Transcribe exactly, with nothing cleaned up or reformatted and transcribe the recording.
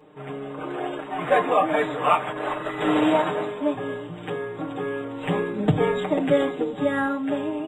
比赛就要开始了。